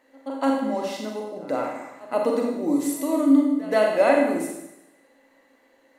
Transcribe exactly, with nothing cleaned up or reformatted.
от мощного удара, а по другую сторону догадываюсь